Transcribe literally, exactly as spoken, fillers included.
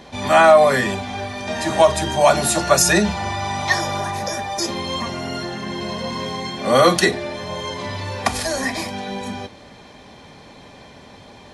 Ah oui. Tu crois que tu pourras nous surpasser? Ok.